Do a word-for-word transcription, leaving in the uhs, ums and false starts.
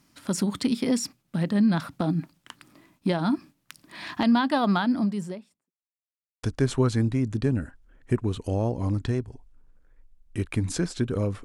versuchte ich es bei den Nachbarn. Ja, ein magerer Mann um die sechzig. That this was indeed the dinner. It was all on the table. It consisted of